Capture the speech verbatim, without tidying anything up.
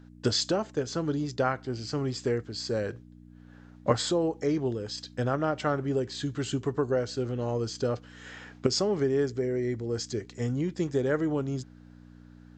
the stuff that some of these doctors and some of these therapists said are so ableist, and I'm not trying to be like super, super progressive and all this stuff, but some of it is very ableistic, and you think that everyone needs